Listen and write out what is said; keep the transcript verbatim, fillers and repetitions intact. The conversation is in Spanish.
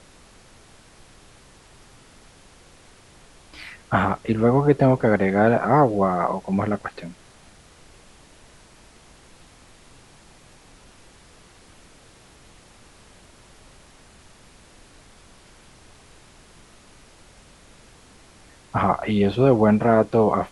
Ajá, y luego que tengo que agregar agua o cómo es la cuestión. Ajá, y eso de buen rato